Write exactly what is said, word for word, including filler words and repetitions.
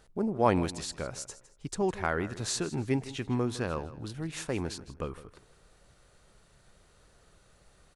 When the wine was discussed, he told Harry that a certain vintage of Moselle was very famous at the Beaufort.